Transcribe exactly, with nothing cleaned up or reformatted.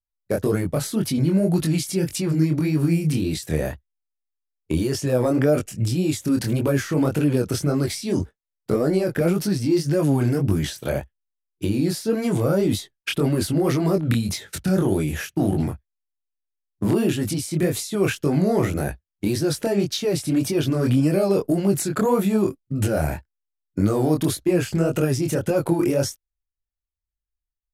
которые, по сути, не могут вести активные боевые действия. Если авангард действует в небольшом отрыве от основных сил, то они окажутся здесь довольно быстро. И сомневаюсь, что мы сможем отбить второй штурм. Выжать из себя все, что можно, и заставить части мятежного генерала умыться кровью — да. Но вот успешно отразить атаку и оставить